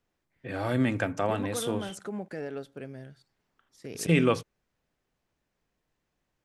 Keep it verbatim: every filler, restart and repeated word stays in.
Ay, me Yo encantaban me acuerdo más esos. como que de los primeros. Sí. Sí, los